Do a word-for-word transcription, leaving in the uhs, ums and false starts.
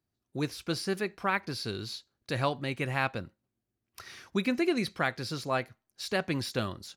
with specific practices to help make it happen. We can think of these practices like stepping stones